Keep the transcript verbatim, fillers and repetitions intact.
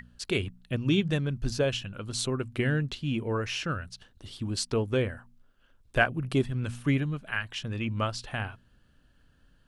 escape and leave them in possession of a sort of guarantee or assurance that he was still there. That would give him the freedom of action that he must have.